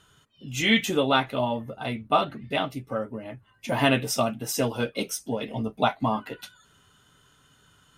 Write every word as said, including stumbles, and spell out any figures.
Due to the lack of a bug bounty program, Johanna decided to sell her exploit on the black market.